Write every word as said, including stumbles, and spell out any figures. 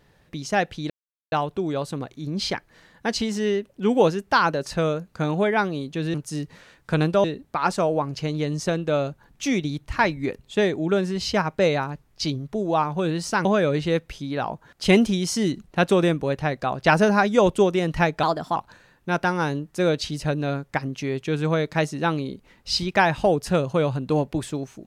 比赛疲劳度有什么影响？那其实如果是大的车，可能会让你就是可能都是把手往前延伸的距离太远，所以无论是下背啊、颈部啊，或者是上都会有一些疲劳。前提是它坐垫不会太高，假设它又坐垫太高的话，那当然这个骑乘的感觉就是会开始让你膝盖后侧会有很多的不舒服。